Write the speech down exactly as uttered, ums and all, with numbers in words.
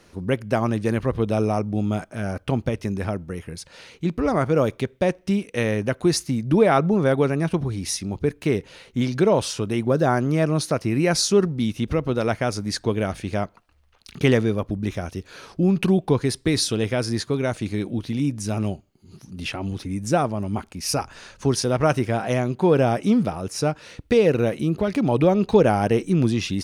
Breakdown viene proprio dall'album uh, Tom Petty and the Heartbreakers. Il problema però è che Petty eh, da questi due album aveva guadagnato pochissimo, perché il grosso dei guadagni erano stati riassorbiti proprio dalla casa discografica che li aveva pubblicati. Un trucco che spesso le case discografiche utilizzano, diciamo utilizzavano, ma chissà, forse la pratica è ancora invalsa, per in qualche modo ancorare i musicisti